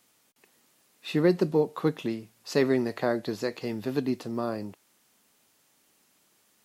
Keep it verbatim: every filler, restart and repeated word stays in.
She read the book quickly, savoring the characters that came vividly to mind.